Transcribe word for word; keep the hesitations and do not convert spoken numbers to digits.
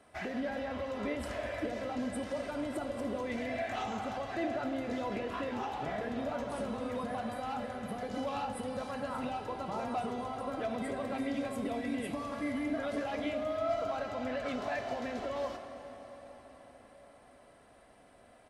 Dedi Arianto Lubis yang telah mensupport kami sampai sejauh ini, mensupport tim kami Riau Black Team, dan juga kepada Bang Iwan Pansa, Ketua Pemuda Pancasila Kota Pekanbaru yang mensupport kami juga sejauh ini. Terlebih lagi kepada pemilik Impact, Komentro,